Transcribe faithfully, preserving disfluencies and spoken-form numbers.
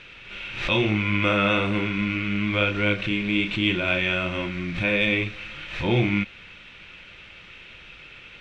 Om Aham Vadrakili Kilayaham Pe Om